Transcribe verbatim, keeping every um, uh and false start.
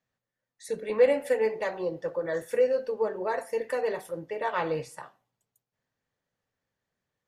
Su primer enfrentamiento con Alfredo tuvo lugar cerca de la frontera galesa.